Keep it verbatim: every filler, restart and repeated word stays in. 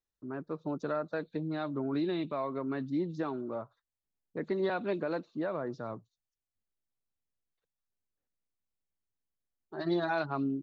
मैं तो सोच रहा था कहीं आप ढूंढ ही नहीं पाओगे, मैं जीत जाऊंगा। लेकिन ये आपने गलत किया भाई साहब। नहीं यार, हम